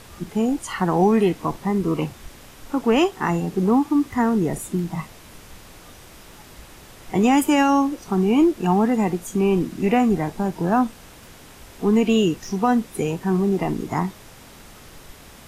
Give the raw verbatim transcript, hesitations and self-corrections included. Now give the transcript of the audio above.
한테 잘 어울릴 법한 노래. 허구의 I have no hometown 이었습니다. 안녕하세요. 저는 영어를 가르치는 유란이라고 하고요. 오늘이 두 번째 강문이랍니다.